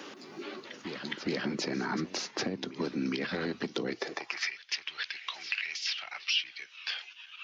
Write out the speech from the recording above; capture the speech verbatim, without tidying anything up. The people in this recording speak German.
Während seiner Amtszeit wurden mehrere bedeutende Gesetze durch den Kongress verabschiedet.